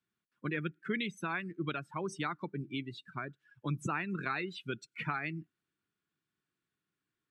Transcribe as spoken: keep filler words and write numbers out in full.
Und er wird König sein über das Haus Jakob in Ewigkeit und sein Reich wird kein